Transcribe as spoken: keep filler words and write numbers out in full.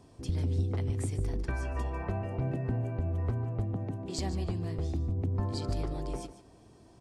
dit la vie avec cette intensité. Et jamais de ma vie, j'ai tellement désiré.